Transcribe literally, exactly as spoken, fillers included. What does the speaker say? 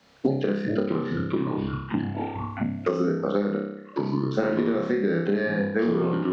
Un trescientos por ciento. Entonces, o sea, o sea, el litro de aceite de tres euros.